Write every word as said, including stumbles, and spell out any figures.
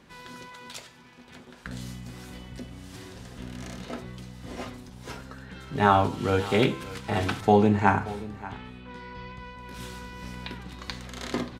Now rotate and fold in half.